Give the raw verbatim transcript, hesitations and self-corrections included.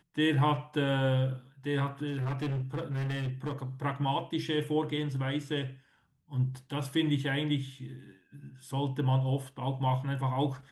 Der hat, äh, der hat, der hat eine, pra- eine pra- pragmatische Vorgehensweise und das finde ich eigentlich, äh, sollte man oft auch machen. Einfach auch